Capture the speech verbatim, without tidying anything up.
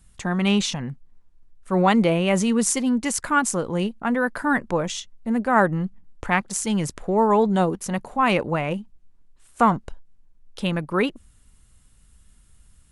termination. For one day, as he was sitting disconsolately under a currant bush in the garden, practicing his poor old notes in a quiet way, thump, came a great